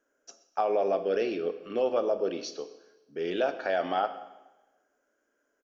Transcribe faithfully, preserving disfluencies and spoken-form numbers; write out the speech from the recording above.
Al la laborejo nova laboristo, bela kaj amata.